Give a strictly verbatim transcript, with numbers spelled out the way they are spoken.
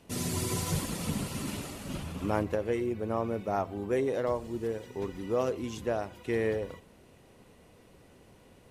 منطقه‌ای به نام بعقوبه عراق بوده، اردوگاه هجده، که